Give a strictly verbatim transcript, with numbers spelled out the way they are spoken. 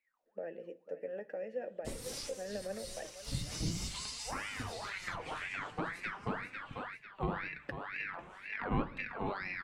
Vale, si tocan en la cabeza, vale. Si tocan en la mano, vale.